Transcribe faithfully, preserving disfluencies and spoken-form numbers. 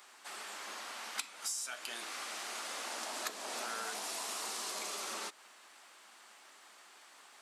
second, third.